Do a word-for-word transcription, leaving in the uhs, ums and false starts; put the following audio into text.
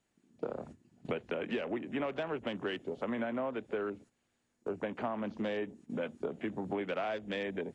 Uh, but, uh, yeah, we, you know, Denver's been great to us. I mean, I know that there's, there's been comments made that uh, people believe that I've made that